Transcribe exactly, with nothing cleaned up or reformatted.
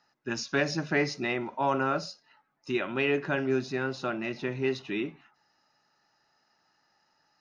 The specific name honors the American Museum of Natural History.